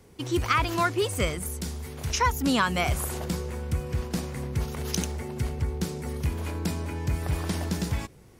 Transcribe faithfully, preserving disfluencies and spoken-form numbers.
You keep adding more pieces. Trust me on this.